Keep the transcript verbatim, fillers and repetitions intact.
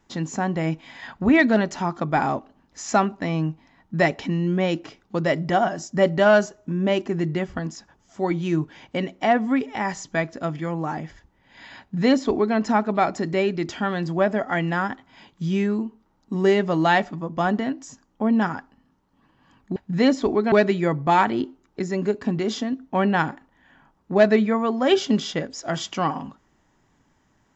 Sunday, we are going to talk about something that can make, well, that does, that does make the difference for you in every aspect of your life. This, what we're going to talk about today, determines whether or not you live a life of abundance or not. This, what we're going to, whether your body is in good condition or not, whether your relationships are strong,